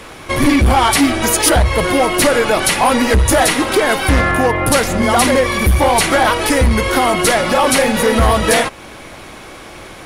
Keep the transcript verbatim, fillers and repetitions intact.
Beat high, eat this track, a born predator on the attack. You can't full court press me, I'll make you fall back. I came to combat, y'all lanes ain't on that.